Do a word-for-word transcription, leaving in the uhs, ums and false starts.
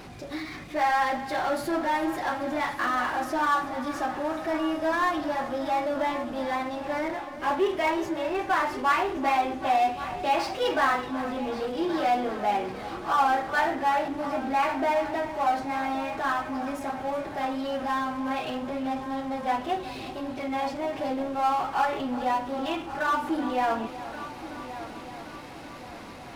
So guys मुझे सो आप मुझे सपोर्ट करिएगा ये येलो बेल्ट दिलाने पर। अभी गाइस मेरे पास वाइट बेल्ट है, टेस्ट के बाद मुझे मिलेगी येलो बेल्ट। और पर गाइस मुझे ब्लैक बेल्ट तक पहुंचना है, तो आप मुझे सपोर्ट करिएगा। मैं इंटरनेशनल में जाके इंटरनेशनल खेलूँगा और इंडिया के लिए ट्रॉफी ले आऊँगा।